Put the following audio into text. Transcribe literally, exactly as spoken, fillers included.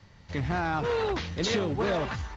How chill will